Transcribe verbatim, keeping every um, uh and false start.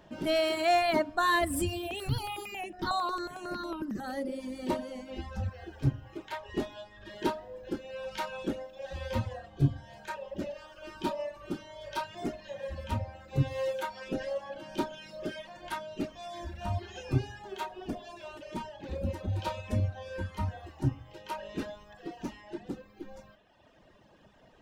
ते बाजी कौन धरे